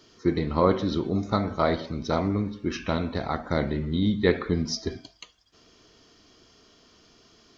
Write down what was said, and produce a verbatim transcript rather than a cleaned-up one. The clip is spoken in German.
für den heute so umfangreichen Sammlungsbestand der Akademie der Künste.